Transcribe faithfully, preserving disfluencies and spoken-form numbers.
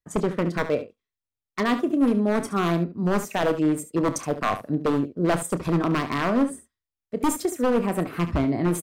It's a different topic. And I can think of more time, more strategies, it would take off and be less dependent on my hours. But this just really hasn't happened. And it's